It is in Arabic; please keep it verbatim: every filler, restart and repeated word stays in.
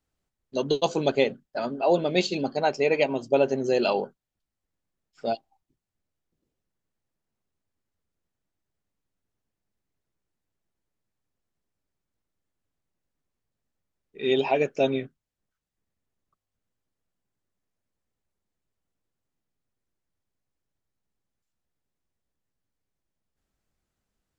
نظفوا المكان تمام. اول ما مشي المكان هتلاقيه رجع مزبله تاني زي الاول. ف ايه الحاجه التانيه؟